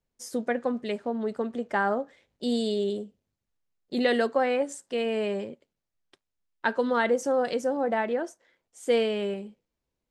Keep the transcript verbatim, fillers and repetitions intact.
súper complejo, muy complicado y, y lo loco es que acomodar eso, esos horarios se,